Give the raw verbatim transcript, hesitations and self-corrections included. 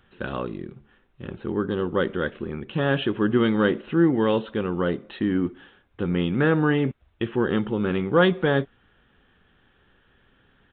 value. And so we're going to write directly in the cache. If we're doing write through, we're also going to write to the main memory. If we're implementing write back,